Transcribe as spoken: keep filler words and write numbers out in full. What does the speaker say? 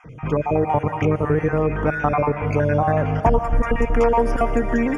Don't worry about that. All pretty girls have to be